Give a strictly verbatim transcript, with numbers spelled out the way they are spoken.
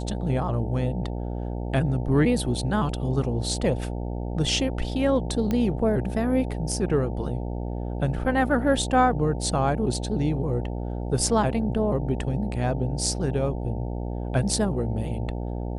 constantly on a wind, and the breeze was not a little stiff. The ship heeled to leeward very considerably, and whenever her starboard side was to leeward, the sliding door between the cabins slid open, and so remained,